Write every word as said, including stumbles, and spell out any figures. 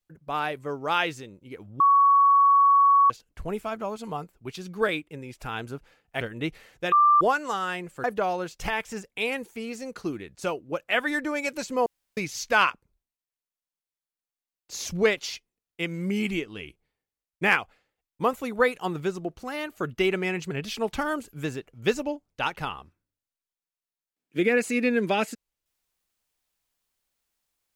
by Verizon. You get twenty-five dollars a month, which is great in these times of uncertainty. That one line for five dollars, taxes and fees included. So whatever you're doing at this moment, please stop. Switch immediately. Now, monthly rate on the Visible plan for data management. Additional terms, visit visible dot com. If you got to see it in Envase.